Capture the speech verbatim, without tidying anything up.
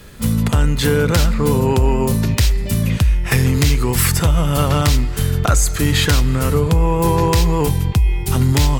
پنجره رو هی میگفتم از پیشم نرو، اما